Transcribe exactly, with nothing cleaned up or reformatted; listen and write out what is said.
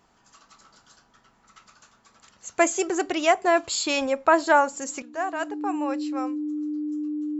спасибо за приятное общение пожалуйста всегда рада помочь вам